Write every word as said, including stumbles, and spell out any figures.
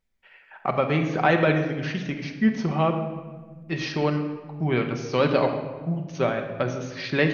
Aber wenigstens einmal diese Geschichte gespielt zu haben, ist schon cool und das sollte auch gut sein. Also es ist schlecht.